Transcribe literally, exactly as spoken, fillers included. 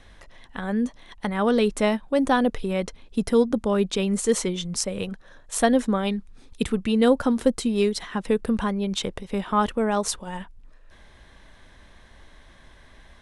And, an hour later, when Dan appeared, he told the boy Jane's decision, saying, "Son of mine, it would be no comfort to you to have her companionship if her heart were elsewhere."